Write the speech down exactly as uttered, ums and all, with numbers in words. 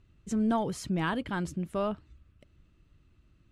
ligesom når smertegrænsen for